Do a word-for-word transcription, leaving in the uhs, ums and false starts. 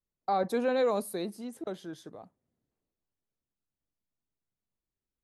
啊，就是那种随机测试是吧？